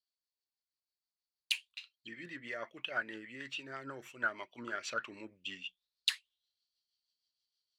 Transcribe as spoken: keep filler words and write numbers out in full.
bibiri byakutaano eby'ekinaana ofuna amakumi asatu mu bbiri.